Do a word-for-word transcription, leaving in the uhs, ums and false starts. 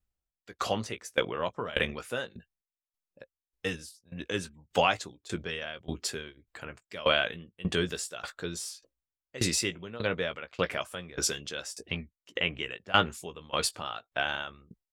the context that we're operating within is is vital to be able to kind of go out and, and do this stuff, because as you said, we're not going to be able to click our fingers and just and, and get it done for the most part. Um,